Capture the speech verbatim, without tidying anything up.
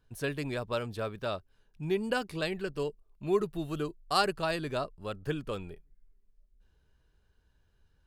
Consulting వ్యాపారం జాబితా నిండా క్లయింట్లతో మూడు పువ్వులు, ఆరు కాయలుగా వర్ధిల్లుతోంది.